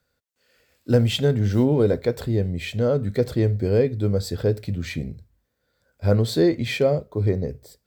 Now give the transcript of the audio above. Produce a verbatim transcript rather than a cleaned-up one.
La Mishnah du jour est la quatrième Mishnah du quatrième Pérec de Masechet Kiddushin. Hanose Isha Kohenet.